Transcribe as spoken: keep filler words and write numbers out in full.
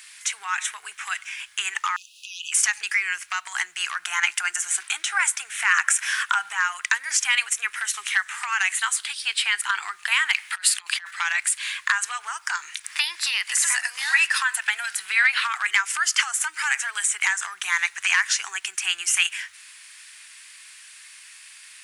to watch what we put in our... Stephanie Greenwood with Bubble and Be Organic joins us with some interesting facts about understanding what's in your personal care products and also taking a chance on organic personal care products as well. Welcome. Thank you. This is a great concept. I know it's very hot right now. First, tell us, some products are listed as organic, but they actually only contain, you say,